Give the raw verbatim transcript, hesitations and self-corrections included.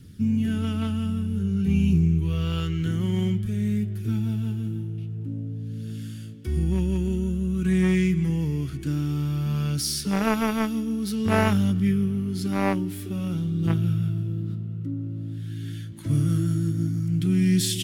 Minha língua não pecar, porém mordaça os lábios ao falar. Quando